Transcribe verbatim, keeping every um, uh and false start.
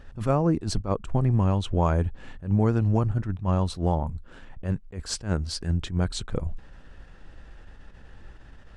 The valley is about twenty miles wide and more than one hundred miles long and extends into Mexico.